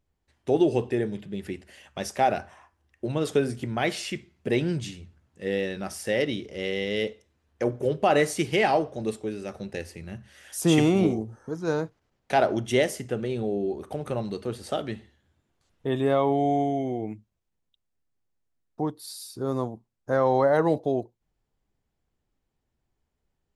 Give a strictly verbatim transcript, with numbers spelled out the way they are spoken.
Todo o roteiro é muito bem feito. Mas, cara, uma das coisas que mais te prende é, na série é, é o quão parece real quando as coisas acontecem, né? Tipo, Sim, pois é. cara, o Jesse também, o. Como que é o nome do ator, você sabe? Ele é o. Putz, eu não. É o Aaron Paul.